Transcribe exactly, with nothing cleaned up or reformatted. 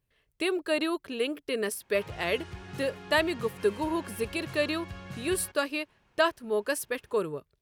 تِم کٔرۍوُکھ لِنکڈ اِنَس پٮ۪ٹھ ایڈ تہٕ تَمہِ گُفتگوٗہُک ذِکِر کٔرِو یُس تۄہہِ تَتھ موقعَس پٮ۪ٹھ کوٚروٕ۔